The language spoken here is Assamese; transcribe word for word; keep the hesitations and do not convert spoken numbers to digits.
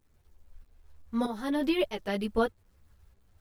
মহানদীৰ এটা দ্বীপত